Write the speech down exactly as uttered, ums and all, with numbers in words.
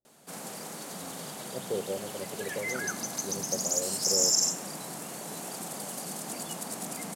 No sé, realmente no sé qué le pasa y tiene como adentro